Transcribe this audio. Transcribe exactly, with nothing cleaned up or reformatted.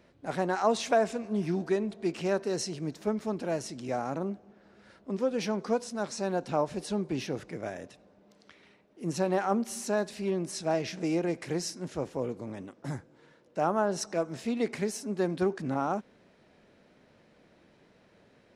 Nach einer ausschweifenden Jugend bekehrte er sich mit fünfunddreißig Jahren und wurde schon kurz nach seiner Taufe zum Bischof geweiht. In seine Amtszeit fielen zwei schwere Christenverfolgungen. Damals gaben viele Christen dem Druck nach,